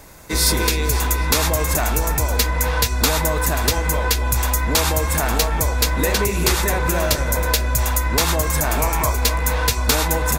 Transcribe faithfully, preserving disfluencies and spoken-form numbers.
Shit. One more time. One more. One more time. One more. One more time. One more. Let me hit that blood. One more time. One more. One more time.